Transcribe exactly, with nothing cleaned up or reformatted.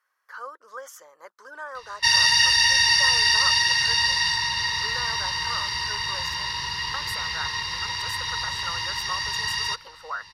Code LISTEN at Blue Nile dot com for fifty dollars off your purchase. Blue Nile dot com, code LISTEN. I'm Sandra, and I'm just the professional your small business was looking for.